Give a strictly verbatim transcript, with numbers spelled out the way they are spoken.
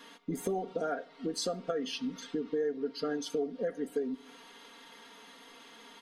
He thought that with some patience he'll be able to transform everything